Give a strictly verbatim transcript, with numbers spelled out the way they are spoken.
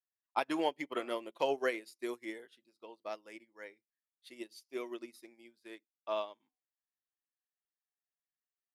I do want people to know Nicole Ray is still here. She just goes by Lady Ray. She is still releasing music. Um,